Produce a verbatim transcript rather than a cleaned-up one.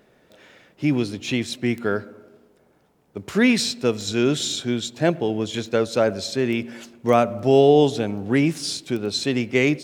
He was the chief speaker. The priest of Zeus, whose temple was just outside the city, brought bulls and wreaths to the city gates